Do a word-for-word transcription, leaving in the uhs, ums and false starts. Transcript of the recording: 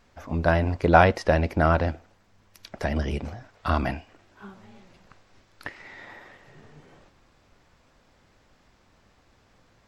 um dein Geleit, deine Gnade, dein Reden. Amen. Amen.